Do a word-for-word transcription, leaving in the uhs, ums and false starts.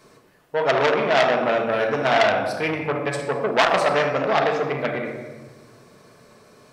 ಹೋಗಲ್ಲ, ಹೋಗಿ ಇದನ್ನ ಸ್ಕ್ರೀನಿಂಗ್ ಕೊಟ್ಟು ಟೆಸ್ಟ್ ಕೊಟ್ಟು ವಾಪಸ್ ಅದೇ ಬಂದು ಅಲ್ಲೇ ಶೂಟಿಂಗ್ ಕಂಟಿನ್ಯೂ.